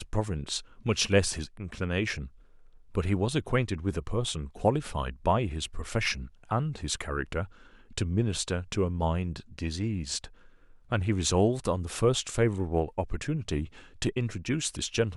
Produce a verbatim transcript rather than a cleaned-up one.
province, much less his inclination, but he was acquainted with a person qualified by his profession and his character to minister to a mind diseased, and he resolved on the first favourable opportunity to introduce this gentleman